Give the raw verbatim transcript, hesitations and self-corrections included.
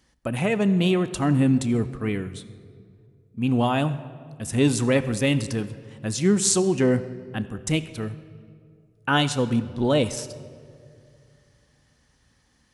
but heaven may return him to your prayers. Meanwhile, as his representative, as your soldier and protector, I shall be blessed